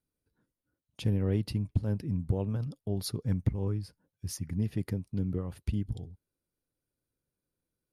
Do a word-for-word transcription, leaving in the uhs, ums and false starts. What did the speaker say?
Generating plant in Boardman also employs a significant number of people.